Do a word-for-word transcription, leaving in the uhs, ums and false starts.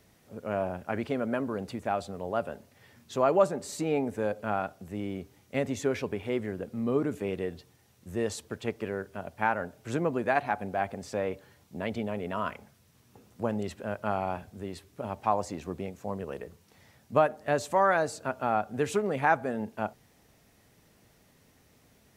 uh, I became a member in two thousand eleven. So I wasn't seeing the, uh, the antisocial behavior that motivated this particular uh, pattern. Presumably that happened back in, say, nineteen ninety-nine, when these, uh, uh, these uh, policies were being formulated. But as far as, uh, uh, there certainly have been uh,